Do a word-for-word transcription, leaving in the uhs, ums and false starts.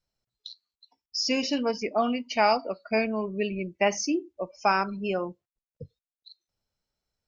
Susan was the only child of Colonel William Vesey of Farm Hill.